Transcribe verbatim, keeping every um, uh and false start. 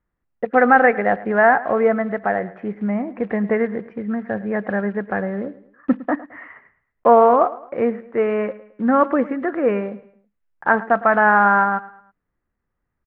De forma recreativa, obviamente para el chisme, que te enteres de chismes así a través de paredes. O, este, no, pues siento que hasta para